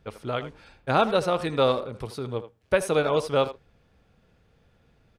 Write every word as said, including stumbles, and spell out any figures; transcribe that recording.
der Flaggen. Wir haben das auch in der, in der besseren Auswertung